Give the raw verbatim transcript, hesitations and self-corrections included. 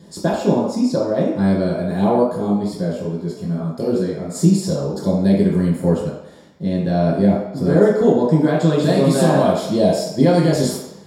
special on C I S O, right? I have a, an hour comedy special that just came out on Thursday on C I S O. It's called Negative Reinforcement. And uh, yeah. So very cool. Well, congratulations Thank on you that. so much. Yes. The other guest is